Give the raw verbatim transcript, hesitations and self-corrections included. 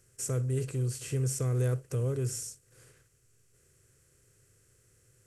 saber que os times são aleatórios.